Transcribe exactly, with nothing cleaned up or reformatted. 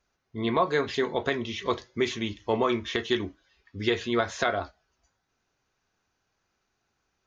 Nie mogę się opędzić od myśli o moim przyjacielu — wyjaśniła Sara.